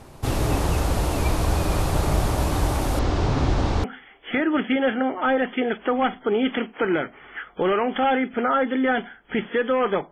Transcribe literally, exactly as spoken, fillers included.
her bir sinesiniň aýra sinlikde wasbyny ýitiripdirler. Olaryň tarypyny aýdylýan pisse dowduk.